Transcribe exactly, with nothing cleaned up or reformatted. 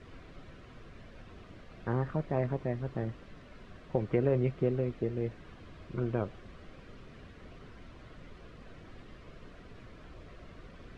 อ่าเข้าใจเข้าใจเข้าใจผมเก็ตเลยนี่เก็ตเลยเก็ตเลยมันแบบ